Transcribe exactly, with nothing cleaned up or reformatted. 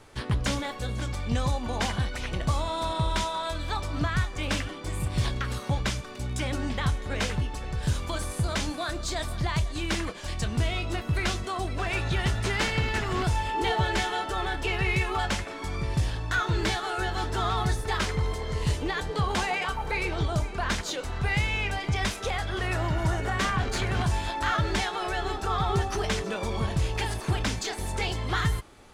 I don't have to look no more in all of my days. I hope and I pray for someone just like you to make me feel the way you do. Never, never gonna give you up. I'm never ever gonna stop. Not the way I feel about you, baby. Just can't live without you. I'm never ever gonna quit, no, 'cause quitting just ain't my